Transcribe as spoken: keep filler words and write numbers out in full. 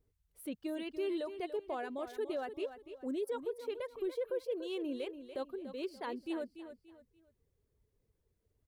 সিকিউরিটির লোকটাকে পরামর্শ দেওয়াতে উনি যখন সেটা খুশি খুশি নিয়ে নিলেন তখন বেশ শান্তি হচ্ছে।